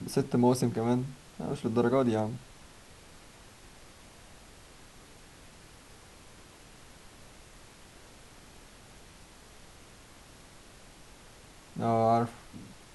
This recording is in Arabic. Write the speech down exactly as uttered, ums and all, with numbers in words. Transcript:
ست مواسم كمان؟ لا مش للدرجة دي يا عم. اه عارف.